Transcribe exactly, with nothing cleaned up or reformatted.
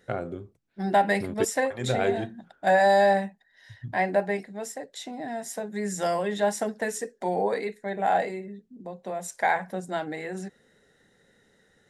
Complicado. Ainda bem que Não tem você tinha, humanidade. é, ainda bem que você tinha essa visão e já se antecipou e foi lá e botou as cartas na mesa.